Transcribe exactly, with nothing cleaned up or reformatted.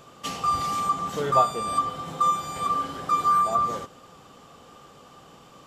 कोई बात नहीं।